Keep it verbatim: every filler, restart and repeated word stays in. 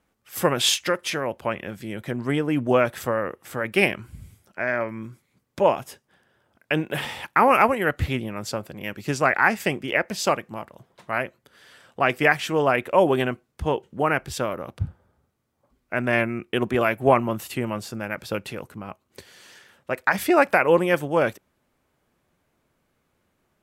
from a structural point of view, can really work for, for a game. Um, but, and I want, I want your opinion on something here, because like, I think the episodic model, right? Like the actual, like, oh, we're going to put one episode up and then it'll be like one month, two months, and then episode two will come out. Like, I feel like that only ever worked